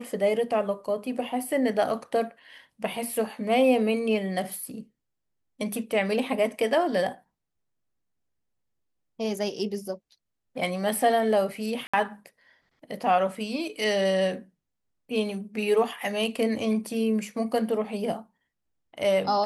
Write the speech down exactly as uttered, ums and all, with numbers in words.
في دايرة علاقاتي بحس ان ده اكتر، بحسه حماية مني لنفسي. انتي بتعملي حاجات كده ولا لا؟ هي زي ايه بالظبط؟ يعني مثلا لو في حد تعرفيه آه، يعني بيروح اماكن انتي مش ممكن تروحيها، آه، اه